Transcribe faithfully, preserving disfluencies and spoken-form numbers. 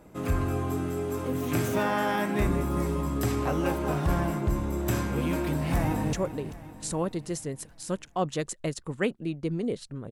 If you find anything I left behind, well, you can have it. Shortly, saw at a distance such objects as greatly diminished my